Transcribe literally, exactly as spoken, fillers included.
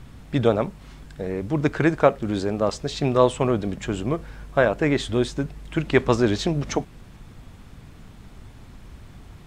bir dönem. E, burada kredi kartları üzerinde aslında şimdi daha sonra ödeme çözümü hayata geçti. Dolayısıyla Türkiye pazarı için bu çok